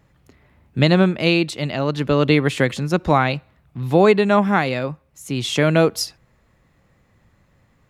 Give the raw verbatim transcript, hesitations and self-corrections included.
Minimum age and eligibility restrictions apply. Void in Ohio. See show notes